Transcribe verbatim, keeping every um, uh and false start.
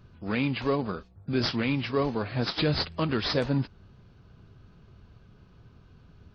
Range Rover. This Range Rover has just under seven